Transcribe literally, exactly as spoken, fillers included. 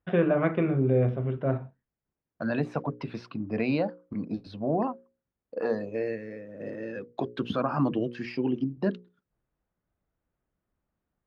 آخر الأماكن اللي سافرتها؟ انا لسه كنت في اسكندريه من اسبوع. آه، كنت بصراحه مضغوط في الشغل جدا.